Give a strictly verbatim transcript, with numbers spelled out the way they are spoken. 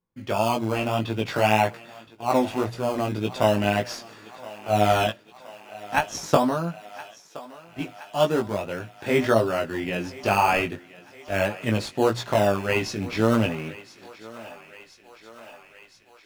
dog ran onto the track, bottles were thrown onto the tarmacs. Uh, that summer, the other brother, Pedro Rodriguez, died uh, in a sports car race in Germany.